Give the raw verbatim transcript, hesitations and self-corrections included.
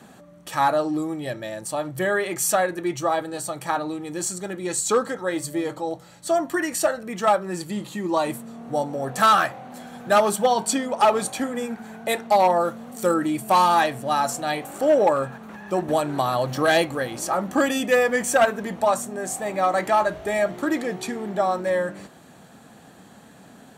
Catalunya, man. So I'm very excited to be driving this on Catalunya. This is going to be a circuit race vehicle, so I'm pretty excited to be driving this V Q Life one more time. Now as well too, I was tuning an R thirty-five last night for the one mile drag race. I'm pretty damn excited to be busting this thing out. I got it damn pretty good tuned on there.